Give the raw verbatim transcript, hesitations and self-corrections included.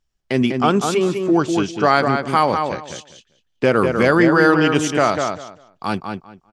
and the, and the unseen, unseen forces, forces driving, driving politics, politics that are, that are very, very rarely discussed, discussed on, on